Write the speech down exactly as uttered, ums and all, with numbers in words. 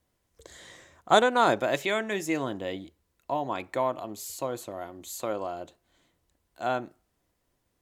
I don't know, but if you're a New Zealander, oh my god, I'm so sorry, I'm so loud. Um,